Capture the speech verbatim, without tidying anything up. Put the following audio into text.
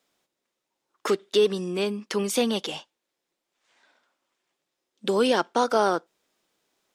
굳게 믿는 동생에게. 너희 아빠가